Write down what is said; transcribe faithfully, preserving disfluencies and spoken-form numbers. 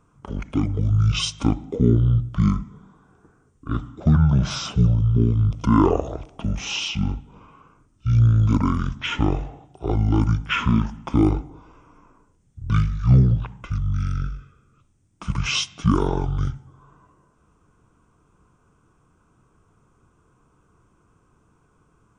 protagonista compie è quello sul monte Athos in Grecia alla ricerca degli ultimi cristiani.